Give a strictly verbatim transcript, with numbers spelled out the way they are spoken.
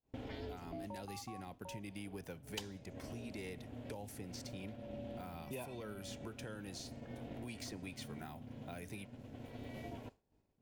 Um, and now they see an opportunity with a very depleted Dolphins team. Uh, yeah. Fuller's return is weeks and weeks from now. Uh, I think he